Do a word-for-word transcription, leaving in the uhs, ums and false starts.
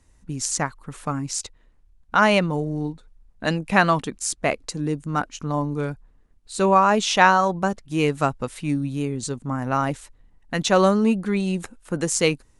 be sacrificed. I am old, and cannot expect to live much longer, so I shall but give up a few years of my life, and shall only grieve for the sake